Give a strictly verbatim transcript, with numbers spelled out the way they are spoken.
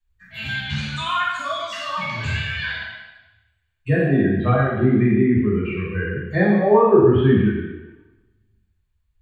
Get the entire D V D for this repair and or other procedure.